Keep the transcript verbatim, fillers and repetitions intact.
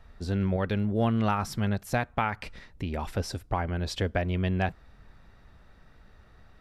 In more than one last-minute setback, the office of Prime Minister Benjamin Netanyahu